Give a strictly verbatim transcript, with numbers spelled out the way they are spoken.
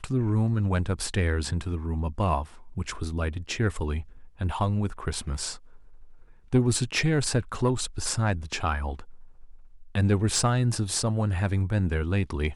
left the room and went upstairs into the room above, which was lighted cheerfully and hung with Christmas. There was a chair set close beside the child, and there were signs of someone having been there lately.